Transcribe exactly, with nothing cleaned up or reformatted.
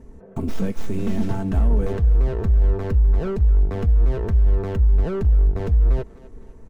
I'm sexy and I know it.